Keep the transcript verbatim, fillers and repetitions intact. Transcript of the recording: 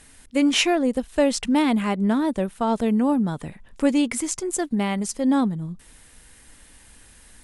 Then surely the first man had neither father nor mother, for the existence of man is phenomenal.